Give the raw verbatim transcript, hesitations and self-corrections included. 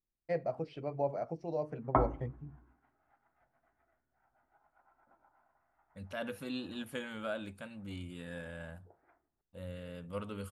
باب، اخش باب واقف، اخش اوضه واقف الباب ورايا. انت عارف ال- الفيلم بقى اللي كان بي آه، آه، برضه